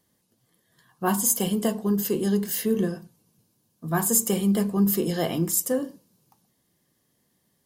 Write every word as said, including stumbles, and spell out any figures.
Was ist der Hintergrund für ihre Gefühle? Was ist der Hintergrund für ihre Ängste?